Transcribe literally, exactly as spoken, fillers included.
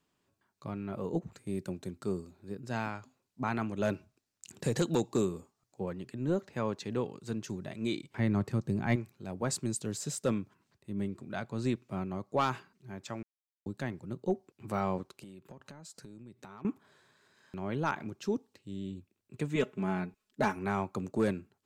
Còn ở Úc thì tổng tuyển cử diễn ra ba năm một lần. Thể thức bầu cử của những cái nước theo chế độ dân chủ đại nghị, hay nói theo tiếng Anh là Westminster System, thì mình cũng đã có dịp nói qua trong bối cảnh của nước Úc vào kỳ podcast thứ mười tám. Nói lại một chút thì cái việc mà đảng nào cầm quyền